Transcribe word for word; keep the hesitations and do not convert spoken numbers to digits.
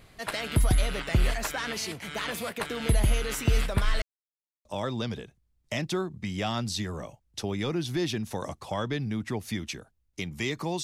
Thank you for everything. You're astonishing. God is working through me. The haters, he is the mileage. Are limited. Enter Beyond Zero, Toyota's vision for a carbon-neutral future. In vehicles,